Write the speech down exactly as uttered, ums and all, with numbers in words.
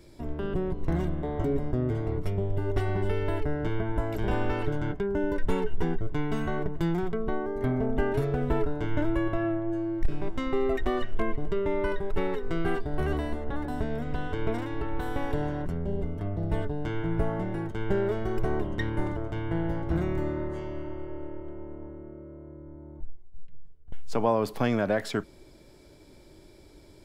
So while I was playing that excerpt,